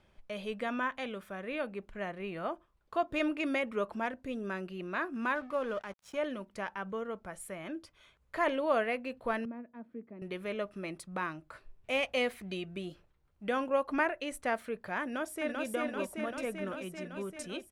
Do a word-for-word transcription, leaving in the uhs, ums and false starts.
e higa mar eluf ariyo gi prariyo kopim gi medruok mar piny mangima mar golo achiel nukta aboro pasent kaluwore gi kwan mar African Development Bank (A F D B). Dongruok mar East Africa nosir gi dongruok motegno e Djibouti